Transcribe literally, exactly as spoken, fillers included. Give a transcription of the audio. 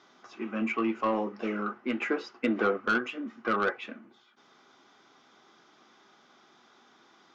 eventually followed their interest in divergent directions.